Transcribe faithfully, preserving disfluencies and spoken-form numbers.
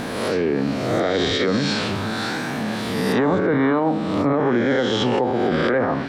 eh, adicciones. Y hemos tenido una política que es un poco compleja.